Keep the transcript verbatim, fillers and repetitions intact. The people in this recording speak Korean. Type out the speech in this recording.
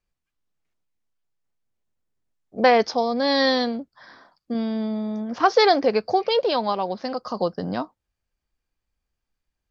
네, 저는, 음, 사실은 되게 코미디 영화라고 생각하거든요.